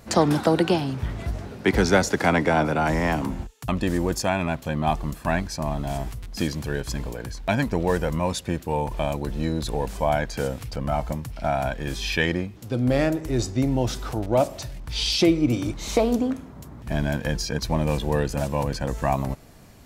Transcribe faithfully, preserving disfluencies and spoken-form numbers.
Told him to throw the game. Because that's the kind of guy that I am. I'm D B Woodside, and I play Malcolm Franks on uh, season three of Single Ladies. I think the word that most people uh, would use or apply to, to Malcolm uh, is shady. The man is the most corrupt, shady. Shady? And it's, it's one of those words that I've always had a problem with.